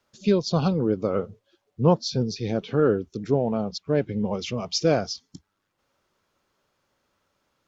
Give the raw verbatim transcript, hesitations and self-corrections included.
feel so hungry, though, not since he had heard the drawn-out scraping noise from upstairs.